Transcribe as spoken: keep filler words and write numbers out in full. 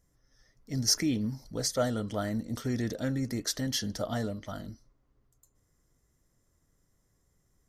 In the scheme, West Island Line included only the extension to Island Line.